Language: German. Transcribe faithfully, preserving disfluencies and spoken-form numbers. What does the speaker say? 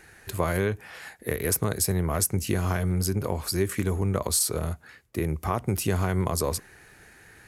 Weil äh, erstmal ist in den meisten Tierheimen sind auch sehr viele Hunde aus äh, den Patentierheimen, also aus